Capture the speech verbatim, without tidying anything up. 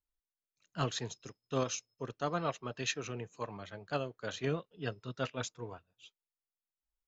Els instructors portaven els mateixos uniformes en cada ocasió i en totes les trobades.